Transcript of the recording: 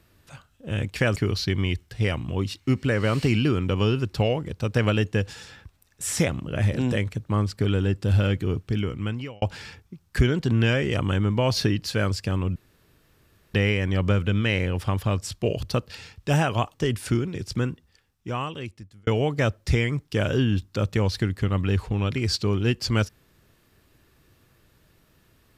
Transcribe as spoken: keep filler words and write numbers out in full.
eh, kvällskurs i mitt hem och upplever jag inte i Lund överhuvudtaget att det var lite sämre helt mm. enkelt. Man skulle lite högre upp i Lund. Men jag kunde inte nöja mig med bara Sydsvenskan och det är en jag behövde mer och framförallt sport. Så att det här har alltid funnits, men jag har aldrig riktigt vågat tänka ut att jag skulle kunna bli journalist och lite som jag